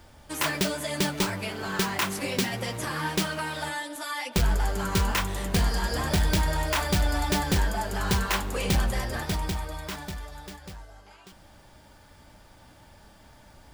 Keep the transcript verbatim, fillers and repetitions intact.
Circles in the parking lot, scream at the top of our lungs like la la la, la la la la la la la la la la la la. We got that la la la la la.